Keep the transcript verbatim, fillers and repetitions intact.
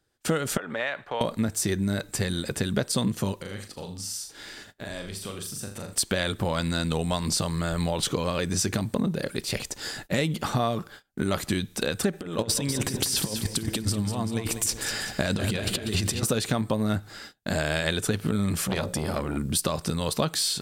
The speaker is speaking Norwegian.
Følg med på nettsidene til, til Betsson for økt odds eh, hvis du har lyst til å sette et spill på en nordmann som målskårer i disse kampene. Det er jo litt kjekt. Jeg har lagt ut eh, trippel- og singeltips for midtuken som vanligt. Eh, dere rekker ikke tirsdagskampene eh, eller trippelen fordi at de har vel startet nå straks.